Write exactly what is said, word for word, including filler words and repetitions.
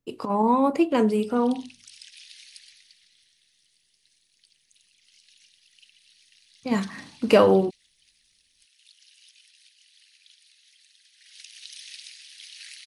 Chị có thích làm gì không? Thế à? Kiểu